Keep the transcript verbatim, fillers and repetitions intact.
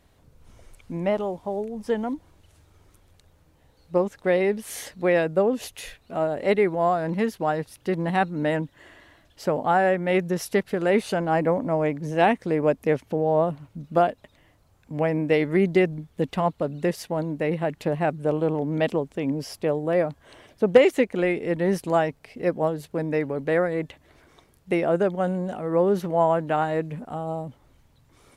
metal holes in them. Both graves where those, uh, Eddie Waugh and his wife didn't have them in. So I made the stipulation, I don't know exactly what they're for, but when they redid the top of this one, they had to have the little metal things still there. So basically, it is like it was when they were buried. The other one, Rose Waugh, died uh,